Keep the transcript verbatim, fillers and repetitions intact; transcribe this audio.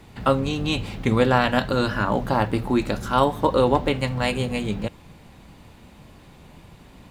เอางี้ๆถึงเวลานะเออหาโอกาสไปคุยกับเขาเขาเออว่าเป็นยังไงยังไงอย่างเงี้ย